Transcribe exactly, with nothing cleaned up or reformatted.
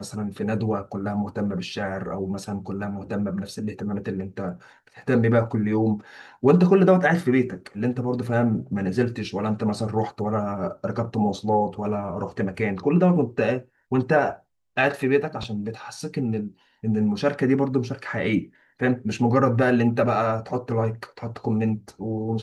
مثلا في ندوة كلها مهتمة بالشعر، أو مثلا كلها مهتمة بنفس الاهتمامات اللي أنت بتهتم بيها كل يوم، وأنت كل دوت قاعد في بيتك اللي أنت برضه فاهم، ما نزلتش ولا أنت مثلا رحت ولا ركبت مواصلات ولا رحت مكان، كل دوت وأنت قاعد- وأنت قاعد في بيتك، عشان بتحسسك إن ال- إن المشاركة دي برضه مشاركة حقيقية، فاهم؟ مش مجرد بقى اللي أنت بقى تحط لايك تحط كومنت